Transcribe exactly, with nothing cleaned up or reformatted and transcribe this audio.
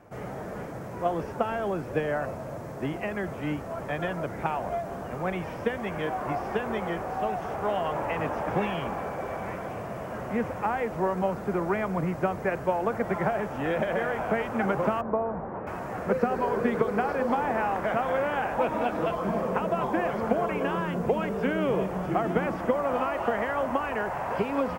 Well, the style is there, the energy, and then the power. And when he's sending it, he's sending it so strong, and it's clean. His eyes were almost to the rim when he dunked that ball. Look at the guys, yeah. Gary Payton and Mutombo. Mutombo would be go, not in my house, not with that. How about this, forty-nine point two, our best score of the night for Harold Miner. He was